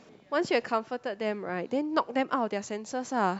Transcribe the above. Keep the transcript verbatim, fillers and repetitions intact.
once you have comforted them right then knock them out of their senses ah